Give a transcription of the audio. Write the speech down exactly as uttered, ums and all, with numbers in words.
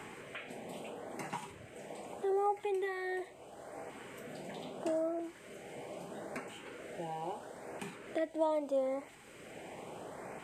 I'll open the door. Yeah. That one there.